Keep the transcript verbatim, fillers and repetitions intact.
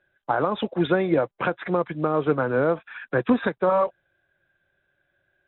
Elle lance au cousin, il n'y a pratiquement plus de marge de manœuvre. Mais tout le secteur